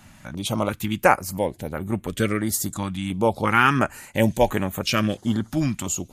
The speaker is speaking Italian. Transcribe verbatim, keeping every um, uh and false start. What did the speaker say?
diciamo l'attività svolta dal gruppo terroristico di Boko Haram. È un po' che non facciamo il punto su